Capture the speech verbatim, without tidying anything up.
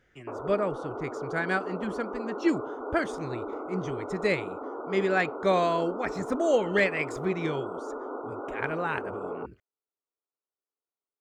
but also take some time out and do something that you personally enjoy today. Maybe like uh, watching some more Red X videos. We got a lot of them.